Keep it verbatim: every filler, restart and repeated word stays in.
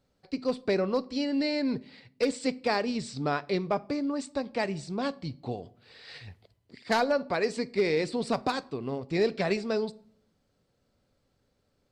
pero no tienen ese carisma. Mbappé no es tan carismático. Haaland parece que es un zapato, ¿no? Tiene el carisma de un